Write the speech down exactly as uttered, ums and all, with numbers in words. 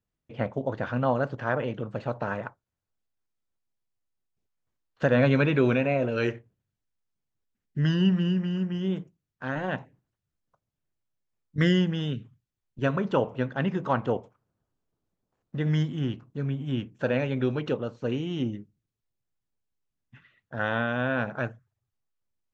แหกคุกออกจากข้างนอกแล้วสุดท้ายพระเอกโดนไฟช็อตตายอ่ะแสดงว่ายังไม่ได้ดูแน่ๆเลยมีมีมีมีอ่ามีมียังไม่จบยังอันนี้คือก่อนจบยังมีอีกยังมีอีกแสดงว่ายังดูไม่จบละสิอ่าอ่ะ